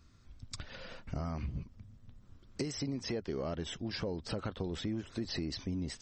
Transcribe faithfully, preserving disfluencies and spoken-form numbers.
ეს ინიციატივა არის უშუალოდ საქართველოს იუსტიციის მინისტრ